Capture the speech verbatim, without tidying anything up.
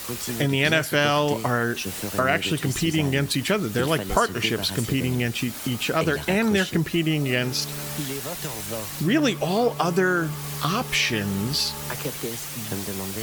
and the N F L are are actually competing against each other. They're like partnerships competing against each other, and they're competing against really all other options